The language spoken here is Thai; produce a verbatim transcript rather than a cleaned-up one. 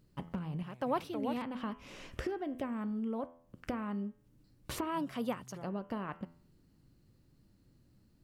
ไปนะคะแต่ว่าทีนี้นะคะเพื่อเป็นการลดการสร้างขยะจากอวกาศ